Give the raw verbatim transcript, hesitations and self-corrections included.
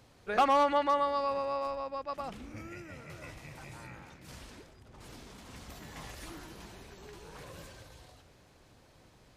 Vamos, vamos, vamos, vamos, vamos, vamos, vamos, vamos.